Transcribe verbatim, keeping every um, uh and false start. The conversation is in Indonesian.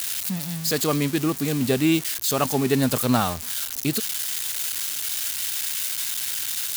Mm-mm. Saya cuma mimpi dulu pengen menjadi seorang komedian yang terkenal. Itu